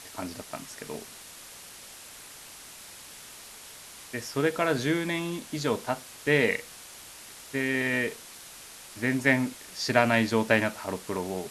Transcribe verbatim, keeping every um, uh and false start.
って感じだったんですけど、でそれからじゅうねん以上経って、で全然知らない状態になったハロプロを